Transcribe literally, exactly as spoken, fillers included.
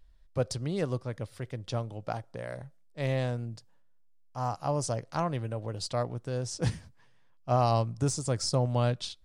But to me, it looked like a freaking jungle back there. And uh, I was like, I don't even know where to start with this. um, this is like so much.